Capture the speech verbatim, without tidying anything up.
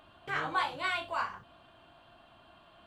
หาใหม่ง่ายกว่า